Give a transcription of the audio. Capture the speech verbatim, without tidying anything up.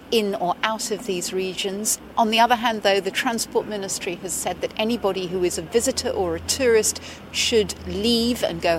in or out of these regions. On the other hand, though, the Transport Ministry has said that anybody who is a visitor or a tourist should leave and go